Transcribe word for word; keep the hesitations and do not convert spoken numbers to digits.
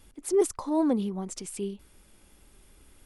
It's Miss Coleman he wants to see.